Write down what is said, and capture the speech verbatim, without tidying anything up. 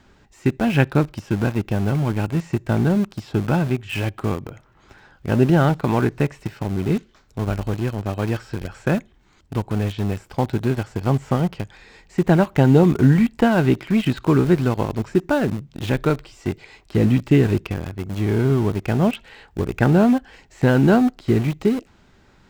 C'est pas Jacob qui se bat avec un homme, regardez, c'est un homme qui se bat avec Jacob. Regardez bien hein, comment le texte est formulé. On va le relire, on va relire ce verset. Donc on est à Genèse trente-deux, verset vingt-cinq. C'est alors qu'un homme lutta avec lui jusqu'au lever de l'aurore. Donc c'est pas Jacob qui, s'est, qui a lutté avec, avec Dieu ou avec un ange ou avec un homme. C'est un homme qui a lutté